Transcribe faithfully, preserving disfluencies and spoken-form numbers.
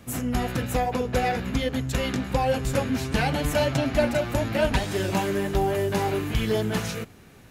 Auf den Zauberberg, wir betreten Feuer zum Sternenzeit und Götterfunkeln. Alte Räume, neue Namen, viele Menschen.